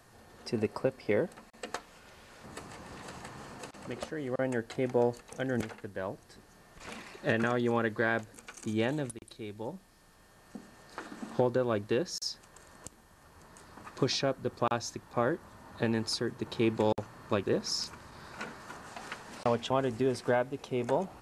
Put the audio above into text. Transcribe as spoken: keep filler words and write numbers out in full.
to the clip here. Make sure you run your cable underneath the belt. And now you want to grab the end of the cable, hold it like this, push up the plastic part, and insert the cable like this. Now what you want to do is grab the cable